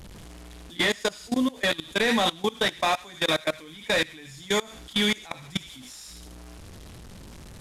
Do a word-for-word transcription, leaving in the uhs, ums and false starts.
Li estas unu el tre malmultaj papoj de la katolika eklezio, kiuj abdikis.